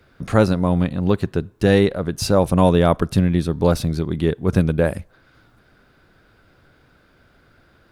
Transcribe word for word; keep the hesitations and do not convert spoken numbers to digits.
the present moment and look at the day of itself and all the opportunities or blessings that we get within the day.